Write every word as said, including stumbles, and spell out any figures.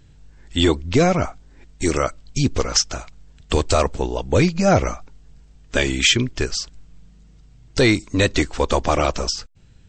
Juk gera yra įprasta, tuo tarpu labai gera tai išimtis. Tai ne tik fotoaparatas,